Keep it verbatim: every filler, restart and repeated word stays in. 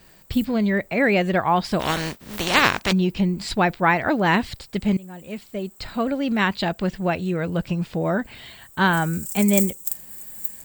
people in your area that are also on the app, and you can swipe right or left depending on if they totally match up with what you are looking for. Um, and then